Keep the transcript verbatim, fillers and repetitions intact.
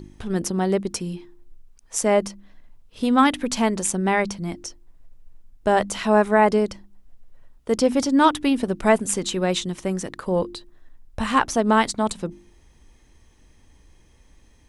compliments on my liberty, said he might pretend to some merit in it, but however added that if it had not been for the present situation of things at court, perhaps I might not have